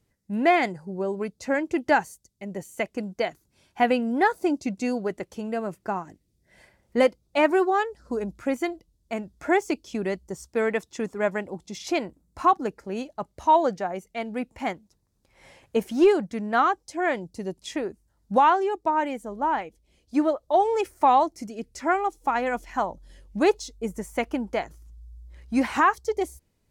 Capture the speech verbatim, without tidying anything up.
men who will return to dust and the second death, having nothing to do with the kingdom of God. Let everyone who imprisoned and persecuted the Spirit of Truth, Reverend Ok Ju Shin, publicly apologize and repent. If you do not turn to the truth while your body is alive, you will only fall to the eternal fire of hell, which is the second death. You have to dis-